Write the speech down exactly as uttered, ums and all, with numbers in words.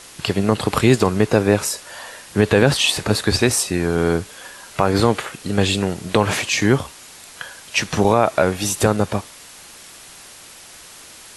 qu'il y avait une entreprise dans le métaverse. Le métaverse, tu sais pas ce que c'est, c'est euh, par exemple, imaginons dans le futur, tu pourras euh, visiter un appart.